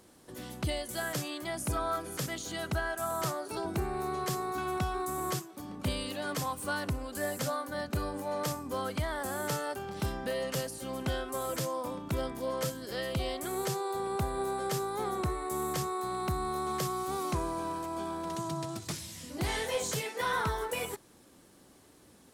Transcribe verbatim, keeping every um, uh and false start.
که زمین ساز بشه بر آرزوهام. پیر ما فرموده گام دوم باید برسونه ما رو به قله نور.